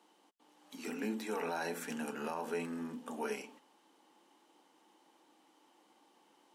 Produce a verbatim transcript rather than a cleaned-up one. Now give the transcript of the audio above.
You lived your life in a loving way.